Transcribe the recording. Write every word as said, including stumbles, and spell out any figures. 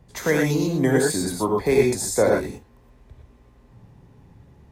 Trainee nurses were paid to study.